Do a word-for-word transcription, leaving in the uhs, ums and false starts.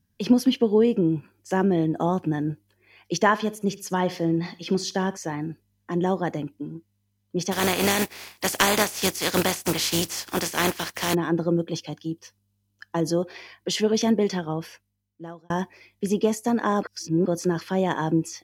Ich muss mich beruhigen, sammeln, ordnen. Ich darf jetzt nicht zweifeln, ich muss stark sein, an Laura denken. Mich daran erinnern, dass all das hier zu ihrem Besten geschieht und es einfach keine andere Möglichkeit gibt. Also beschwöre ich ein Bild herauf. Laura, wie sie gestern Abend, kurz nach Feierabend,